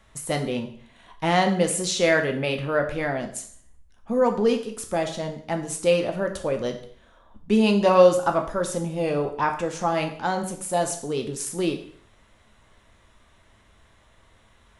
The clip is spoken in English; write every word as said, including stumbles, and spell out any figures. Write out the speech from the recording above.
Descending, and Missus Sheridan made her appearance, her oblique expression and the state of her toilet being those of a person who, after trying unsuccessfully to sleep,